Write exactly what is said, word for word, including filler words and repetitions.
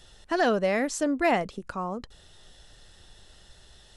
"Hello there, some bread," he called.